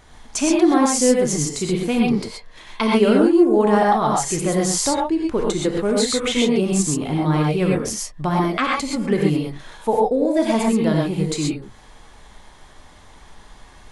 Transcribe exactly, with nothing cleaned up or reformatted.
Tender my services to defend it, and the only reward I ask is that a stop be put to the proscription against me and my adherents by an act of oblivion for all that has been done hitherto.